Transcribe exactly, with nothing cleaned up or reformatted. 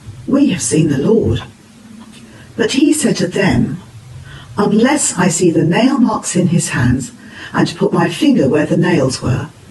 We have seen the Lord. But he said to them, Unless I see the nail marks in his hands, and put my finger where the nails were,